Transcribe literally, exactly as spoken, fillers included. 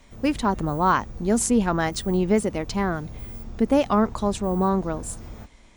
We've taught them a lot. You'll see how much when you visit their town. But they aren't cultural mongrels.